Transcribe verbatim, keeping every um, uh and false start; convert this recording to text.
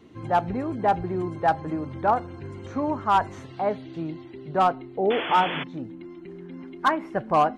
w w w dot true hearts s g dot org. I support